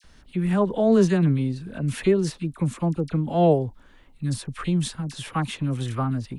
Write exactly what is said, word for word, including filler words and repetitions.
He beheld all his enemies and fearlessly confronted them all in the supreme satisfaction of his vanity.